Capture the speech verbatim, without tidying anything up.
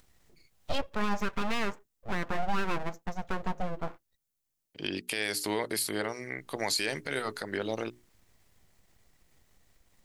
Y pues apenas me aprendí después de tanto tiempo. ¿Y que estuvo, estuvieron como siempre o cambió la, rel-